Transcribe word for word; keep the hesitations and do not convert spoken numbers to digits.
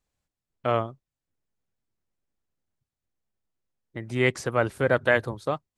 اه. دي اكس بقى الفرقة بتاعتهم، صح؟